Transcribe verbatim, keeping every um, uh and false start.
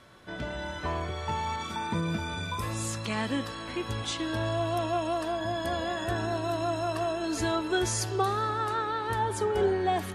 Scattered pictures of the smiles we left